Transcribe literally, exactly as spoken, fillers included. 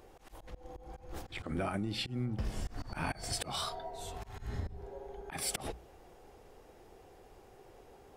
Ich komme da nicht hin. Ah, es ist doch... Es ist doch...